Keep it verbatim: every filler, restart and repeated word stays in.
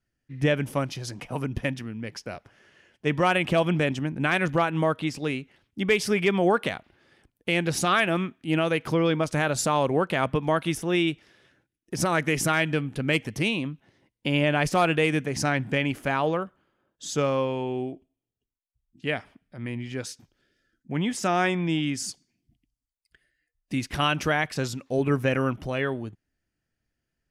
Devin Funchess and Kelvin Benjamin mixed up. They brought in Kelvin Benjamin. The Niners brought in Marquise Lee. You basically give him a workout. And to sign him, you know, they clearly must have had a solid workout. But Marquise Lee, it's not like they signed him to make the team. And I saw today that they signed Benny Fowler. So, yeah, I mean, you just, when you sign these, these contracts as an older veteran player with